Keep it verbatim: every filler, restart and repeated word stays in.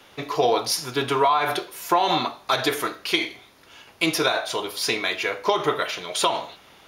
chords that are derived from a different key into that sort of C major chord progression or song.